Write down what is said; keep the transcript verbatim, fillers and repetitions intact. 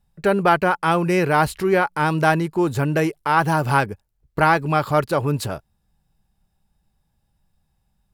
पर्यटनबाट आउने राष्ट्रिय आम्दानीको झन्डै आधा भाग प्रागमा खर्च हुन्छ।